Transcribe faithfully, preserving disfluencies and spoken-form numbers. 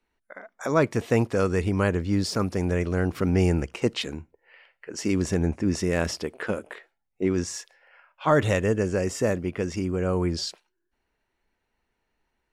I like to think, though, that he might have used something that he learned from me in the kitchen, because he was an enthusiastic cook. He was hard-headed, as I said, because he would always